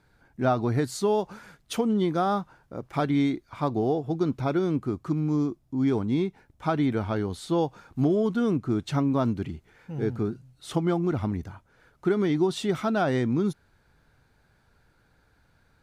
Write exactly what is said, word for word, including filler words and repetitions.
라고 해서 총리가 발의하고 혹은 다른 그 국무위원이 발의를 하여서 모든 그 장관들이 음. 그 서명을 합니다. 그러면 이것이 하나의 문